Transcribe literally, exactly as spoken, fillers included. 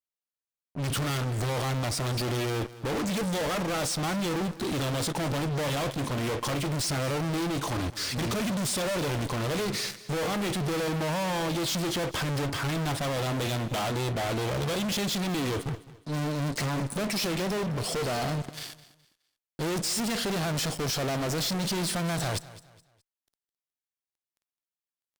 میتونن واقعا مثلا جلوی بابا دیگه واقعا رسما یارو ایران واسه کمپانی بایاوت میکنه یا کاری که دوست نداره رو نمیکنه، یعنی کاری که دوست داره داره میکنه، ولی واقعا به تو دلای ماها یه چیزی که پنجاه و پنج نفر آدم بگن بله بله بله ولی میشه چیزی نمیاد. من تو شرکت خودم چیزی که خیلی همیشه خوشحالم ازش اینه که هیچ وقت نترسم.